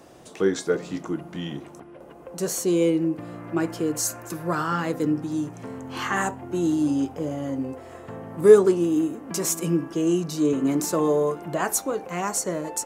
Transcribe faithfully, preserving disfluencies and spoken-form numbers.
place that he could be. Just seeing my kids thrive and be happy and really just engaging. And so that's what assets